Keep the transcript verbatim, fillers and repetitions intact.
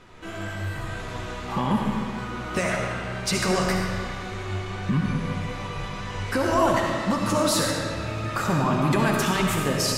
Huh? There. Take a look. Hmm? Go on. Look closer. Come on, we don't have time for this.